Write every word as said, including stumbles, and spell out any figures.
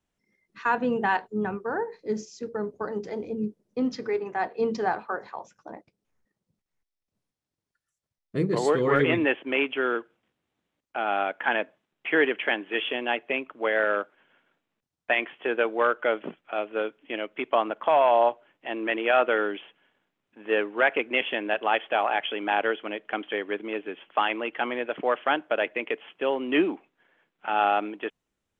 having that number is super important, and in integrating that into that heart health clinic. I think the well, story... we're, we're in this major uh, kind of period of transition, I think, where thanks to the work of, of the you know people on the call and many others, the recognition that lifestyle actually matters when it comes to arrhythmias is finally coming to the forefront, but I think it's still new. Um, just